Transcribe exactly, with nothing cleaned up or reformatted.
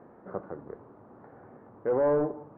থাকবে এবং